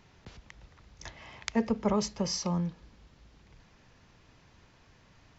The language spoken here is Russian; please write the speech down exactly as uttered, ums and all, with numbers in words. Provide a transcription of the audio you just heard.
это просто сон